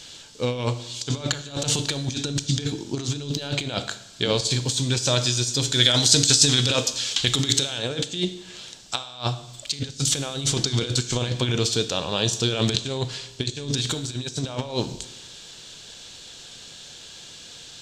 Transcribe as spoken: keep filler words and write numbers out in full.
Nebo každá ta fotka může ten příběh rozvinout nějak jinak. Jo, z těch osmdesáti ze stovky, tak já musím přesně vybrat, jakoby, která je nejlepší. A těch deset finálních fotek vyretušovaných pak jde do světa. No, na Instagram většinou, většinou teďkom v zimě jsem dával